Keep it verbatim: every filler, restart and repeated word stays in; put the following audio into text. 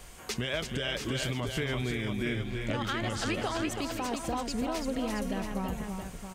Man, F that, listen to my family, and then everything. No, honestly, we can only speak for ourselves. We don't really have that problem.